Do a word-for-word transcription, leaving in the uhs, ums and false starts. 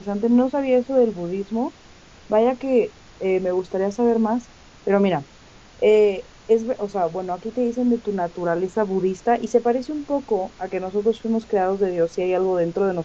Antes no sabía eso del budismo. Vaya que eh, me gustaría saber más, pero mira, eh, es, ve- o sea, bueno, aquí te dicen de tu naturaleza budista y se parece un poco a que nosotros fuimos creados de Dios, si hay algo dentro de nosotros